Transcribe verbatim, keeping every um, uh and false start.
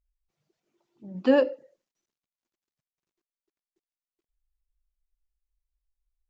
deux